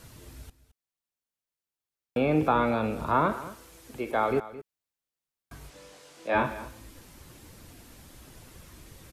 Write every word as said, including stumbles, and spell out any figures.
tangan A dikali ya.